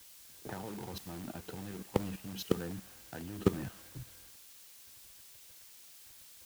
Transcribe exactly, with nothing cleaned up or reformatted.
Karol Grossman a tourné le premier film slovène à Ljutomer.